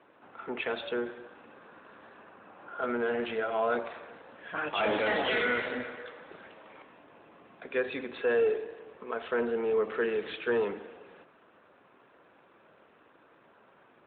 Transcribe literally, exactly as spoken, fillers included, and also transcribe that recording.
I'm Chester. I'm an energyaholic. Hi, Chester. I guess you could say my friends and me were pretty extreme.